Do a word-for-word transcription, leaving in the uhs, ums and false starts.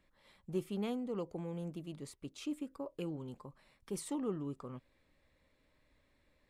definendolo come un individuo specifico e unico che solo lui conosce.